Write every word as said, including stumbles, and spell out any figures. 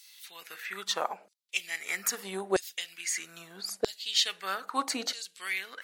for the future. In an interview with N B C News, Lakeisha Burke, who teaches Braille